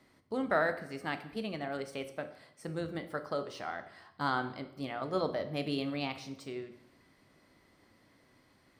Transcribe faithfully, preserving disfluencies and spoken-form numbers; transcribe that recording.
Bloomberg, because he's not competing in the early states, but some movement for Klobuchar, um, and, you know, a little bit, maybe in reaction to